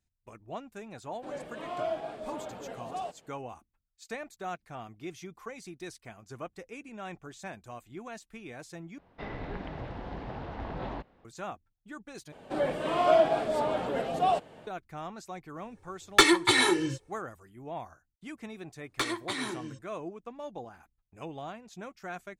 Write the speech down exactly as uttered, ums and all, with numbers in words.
But one thing is always predictable. Postage costs go up. Stamps dot com gives you crazy discounts of up to eighty-nine percent off U S P S and U goes up. Your business dot com is like your own personal post wherever you are. You can even take care of orders on the go with the mobile app. No lines, no traffic,